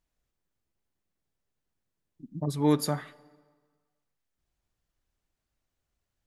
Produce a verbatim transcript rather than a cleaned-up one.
مظبوط صح.